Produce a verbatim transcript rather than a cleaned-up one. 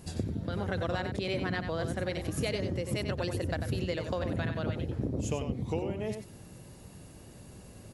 ¿Podemos recordar quiénes van a poder ser beneficiarios de este centro? ¿Cuál es el perfil de los jóvenes que van a poder venir? Son jóvenes